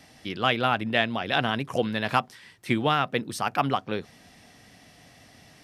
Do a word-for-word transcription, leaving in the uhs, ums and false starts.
ไล่ล่าดินแดนใหม่และอาณานิคมเนี่ยนะครับถือว่าเป็นอุตสาหกรรมหลักเลย